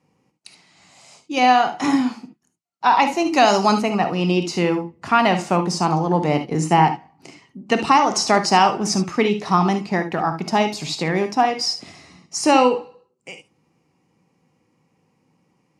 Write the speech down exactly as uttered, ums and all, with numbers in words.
Yeah, I I think uh, the one thing that we need to kind of focus on a little bit is that the pilot starts out with some pretty common character archetypes or stereotypes. So